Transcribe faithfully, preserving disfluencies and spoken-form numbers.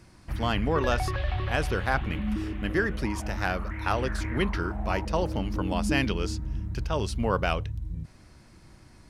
line more or less as they're happening. And I'm very pleased to have Alex Winter by telephone from Los Angeles to tell us more about